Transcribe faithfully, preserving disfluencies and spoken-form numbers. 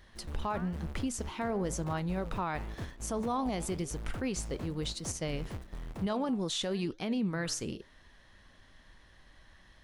to pardon a piece of heroism on your part, so long as it is a priest that you wish to save. No one will show you any mercy.